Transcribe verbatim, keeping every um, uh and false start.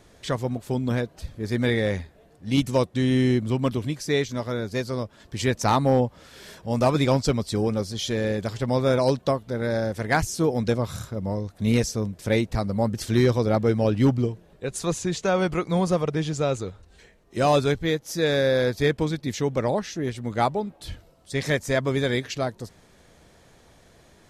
geschafft, was man gefunden hat. Wir sind immer Lied, was du im Sommer durch nicht siehst, nach einer Saison bist du jetzt zusammen. Und aber die ganze Emotion, das ist, äh, da kannst du mal den Alltag der, äh, vergessen und einfach mal genießen und Freude haben, mal ein bisschen fliegen oder auch mal jubeln. Jetzt, was ist deine Prognose für diese Saison? Ja, also ich bin jetzt äh, sehr positiv schon überrascht, wie es mir gegeben und sicher jetzt selber wieder eingeschlagen, dass